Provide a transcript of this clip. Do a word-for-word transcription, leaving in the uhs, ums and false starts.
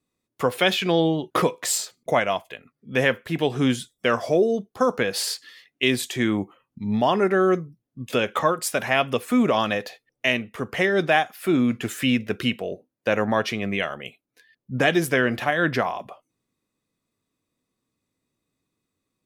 professional cooks quite often. They have people whose their whole purpose is to monitor the carts that have the food on it and prepare that food to feed the people that are marching in the army. That is their entire job.